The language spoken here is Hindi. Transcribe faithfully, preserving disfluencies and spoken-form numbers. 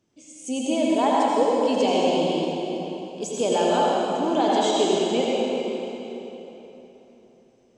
सीधे राज्य को की जाएगी। इसके अलावा भू राजस्व के रूप में